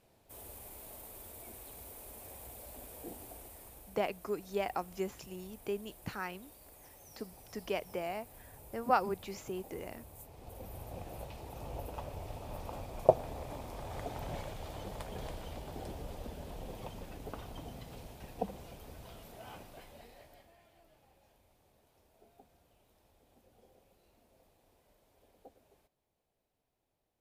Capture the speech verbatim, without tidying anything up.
that good yet, obviously. They need time to to get there. Then what would you say to them?